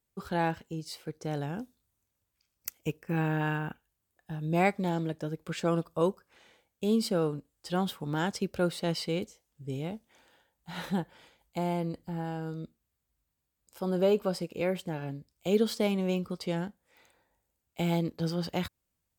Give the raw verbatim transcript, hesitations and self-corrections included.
wil graag iets vertellen. Ik uh, uh, merk namelijk dat ik persoonlijk ook in zo'n transformatieproces zit. Weer. en um, van de week was ik eerst naar een edelstenenwinkeltje. En dat was echt